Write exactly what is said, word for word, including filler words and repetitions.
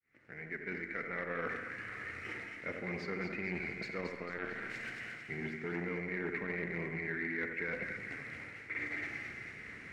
We're going to get busy cutting out our F one seventeen stealth fighter. We use thirty millimeter, twenty-eight millimeter E D F jet.